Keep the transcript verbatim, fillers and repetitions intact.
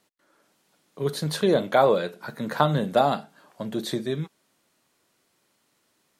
Wyt ti'n trio'n galed ac yn canu'n dda, ond dwyt ti ddim